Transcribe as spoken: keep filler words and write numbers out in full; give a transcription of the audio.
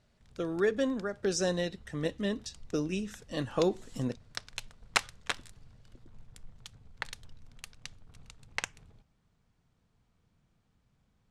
The ribbon represented commitment, belief, and hope in the